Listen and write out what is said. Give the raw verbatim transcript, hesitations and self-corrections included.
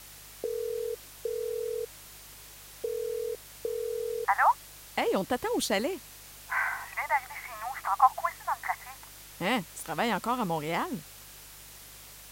Allô? Hey, on t'attend au chalet. Je viens d'arriver chez nous. Je suis encore coincée dans le trafic. Hein? Tu travailles encore à Montréal?